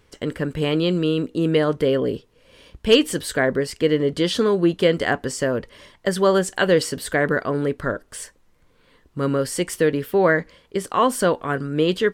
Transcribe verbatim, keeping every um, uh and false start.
and companion meme email daily. Paid subscribers get an additional weekend episode, as well as other subscriber-only perks. Momo six thirty-four is also on major